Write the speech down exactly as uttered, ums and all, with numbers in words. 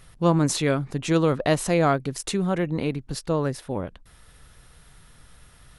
Well, monsieur, the jeweler of S A R gives two hundred eighty pistoles for it.